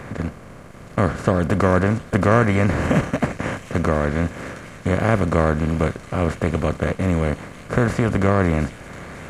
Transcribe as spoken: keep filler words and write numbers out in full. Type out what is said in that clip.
Or, sorry, The Garden. The Guardian. The Guardian. Yeah, I have a garden, but I was thinking about that. Anyway, courtesy of The Guardian.